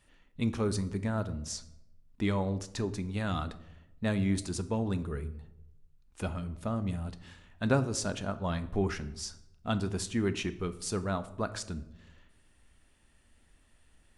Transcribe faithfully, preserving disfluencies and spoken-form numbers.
enclosing the gardens, the old tilting yard, now used as a bowling green, the home farmyard, and other such outlying portions, under the stewardship of Sir Ralph Blackstone.